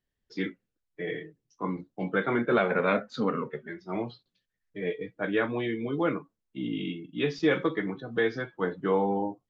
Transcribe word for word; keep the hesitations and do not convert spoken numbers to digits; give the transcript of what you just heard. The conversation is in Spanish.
decir eh, con completamente la verdad sobre lo que pensamos, eh, estaría muy, muy bueno. Y, y es cierto que muchas veces, pues yo